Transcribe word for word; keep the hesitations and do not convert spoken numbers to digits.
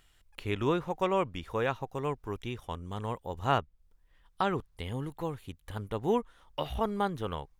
খেলুৱৈসকলৰ বিষয়াসকলৰ প্ৰতি সন্মানৰ অভাৱ আৰু তেওঁলোকৰ সিদ্ধান্তবোৰ অসন্মানজনক